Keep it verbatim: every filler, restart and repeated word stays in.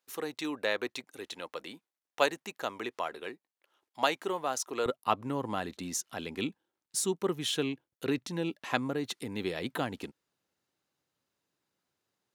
പ്രൊളിഫറേറ്റീവ് diabetic retinopathy, പരുത്തിക്കമ്പിളിപ്പാടുകൾ, microvascular abnormalities അല്ലെങ്കിൽ superficial retinal ഹെമ്മറേജ് എന്നിവയായി കാണിക്കുന്നു.